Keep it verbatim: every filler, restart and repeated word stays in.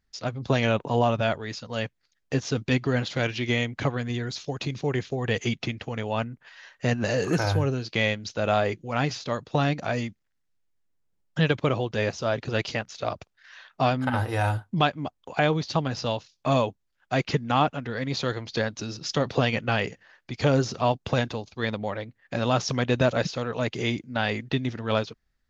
I've been playing a, a lot of that recently. It's a big grand strategy game covering the years fourteen forty-four to eighteen twenty-one. And uh, this is Okay. one of those games that I, when I start playing, I I need to put a whole day aside because I can't stop. Um, Uh, yeah. my, my I always tell myself, oh, I cannot under any circumstances start playing at night because I'll play until three in the morning. And the last time I did that, I started at like eight and I didn't even realize it.